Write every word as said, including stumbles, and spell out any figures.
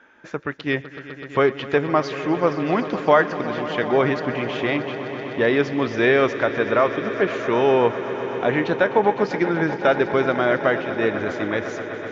porque foi, teve umas chuvas muito fortes quando a gente chegou, risco de enchente, e aí os museus, catedral, tudo fechou. A gente até acabou conseguindo visitar depois a maior parte deles, assim, mas